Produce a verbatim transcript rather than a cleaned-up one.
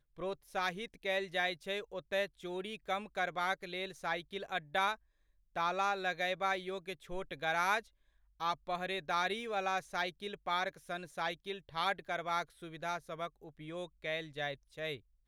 प्रोत्साहित कयल जाइत छै ओतय चोरी कम करबाक लेल साइकिल अड्डा, ताला लगयबा योग्य छोट गराज आ पहरेदारीवला साइकिल पार्क सन साइकिल ठाढ़ करबाक सुविधा सभक उपयोग कयल जाइत छै।